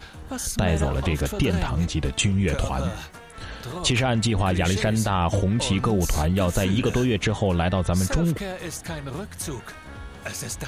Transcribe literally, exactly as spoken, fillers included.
带走了这个殿堂级的军乐团。其实按计划，亚历山大红旗歌舞团要在一个多月之后来到咱们中国。